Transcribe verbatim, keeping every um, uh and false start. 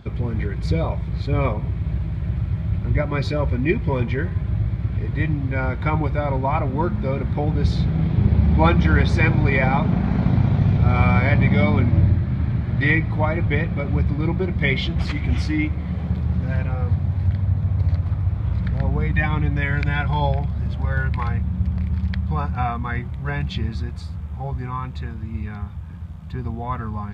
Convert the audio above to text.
the plunger itself. So I've got myself a new plunger. It didn't uh, come without a lot of work though to pull this plunger assembly out. Uh, I had to go and dig quite a bit, but with a little bit of patience. You can see that um, well, way down in there in that hole is where my uh, my wrench is. It's holding on to the uh, to the water line.